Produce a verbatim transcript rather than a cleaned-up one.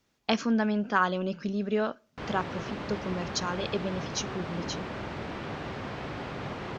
È fondamentale un equilibrio tra profitto commerciale e benefici pubblici.